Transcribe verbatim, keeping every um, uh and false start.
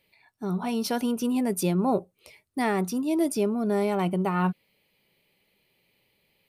嗯，欢迎收听今天的节目。那今天的节目呢，要来跟大家